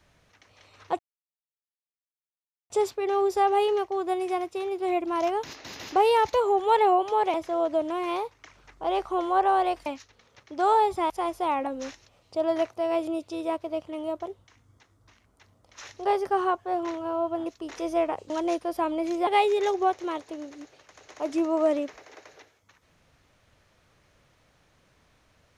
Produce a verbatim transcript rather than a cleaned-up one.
अच्छा स्पीड में घुसा है भाई, मेरे को उधर नहीं जाना चाहिए, नहीं तो हेड मारेगा भाई। यहाँ पे होमर है, होमर ऐसे वो दोनों हैं, और एक होमर और एक है, दो ऐसा ऐसा ऐसा एडम है। चलो देखते हैं गाइस, नीचे जाके देख लेंगे अपन गाइस कहाँ पे होंगे वो बंदे, पीछे से डालूंगा नहीं तो सामने से जा। गाइस ये लोग बहुत मारते हैं अजीबो गरीब।